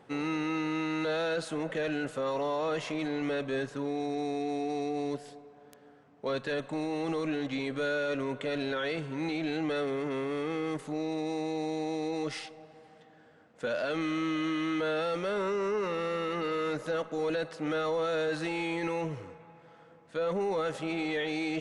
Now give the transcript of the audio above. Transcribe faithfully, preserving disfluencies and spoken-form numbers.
الناس كالفراش المبثوث وتكون الجبال كالعهن المنفوش فأما من ثقلت موازينه فهو في عيشة